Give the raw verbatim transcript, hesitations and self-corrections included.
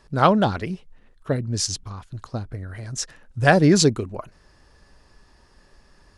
"Now, Noddy," cried Missus Boffin, clapping her hands, "that is a good one."